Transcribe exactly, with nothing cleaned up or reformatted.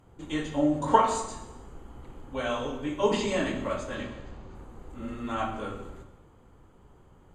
its own crust. Well, the oceanic crust anyway, not the